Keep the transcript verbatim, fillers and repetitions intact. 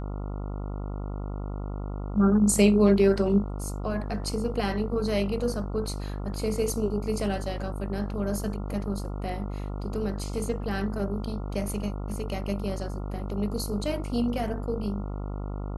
हाँ सही बोल रही हो तुम। और अच्छे से प्लानिंग हो जाएगी तो सब कुछ अच्छे से स्मूथली चला जाएगा, वरना थोड़ा सा दिक्कत हो सकता है। तो तुम अच्छे से प्लान करो कि कैसे कैसे क्या क्या किया जा सकता है। तुमने कुछ सोचा है थीम क्या रखोगी?